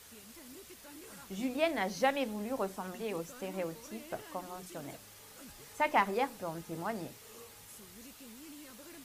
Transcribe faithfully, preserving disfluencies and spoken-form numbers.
Julienne n'a jamais voulu ressembler aux stéréotypes conventionnels. Sa carrière peut en témoigner.